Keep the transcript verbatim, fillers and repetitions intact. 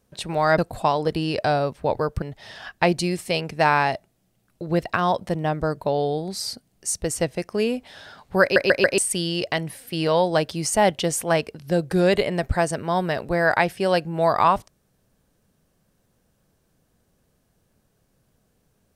much more of the quality of what we're, I do think that without the number goals specifically, we're able to see and feel, like you said, just like the good in the present moment, where I feel like more often